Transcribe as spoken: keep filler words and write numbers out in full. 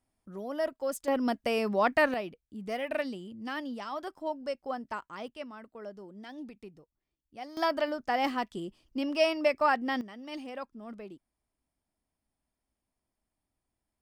Roller coaster ಮತ್ತೆ water ride ಇದೆರಡ್ರಲ್ಲಿ ನಾನ್ ಯಾವ್ದಕ್ ಹೋಗ್ಬೇಕು ಅಂತ ಆಯ್ಕೆ ಮಾಡ್ಕೊಳದು ನಂಗ್ ಬಿಟ್ಟಿದ್ದು. ಎಲ್ಲದ್ರಲ್ಲೂ ತಲೆ ಹಾಕಿ ನಿಮ್ಗೇನ್ ಬೇಕೋ ಅದ್ನ ನನ್ಮೇಲ್ ಹೇರೋಕ್ ನೋಡ್ಬೇಡಿ.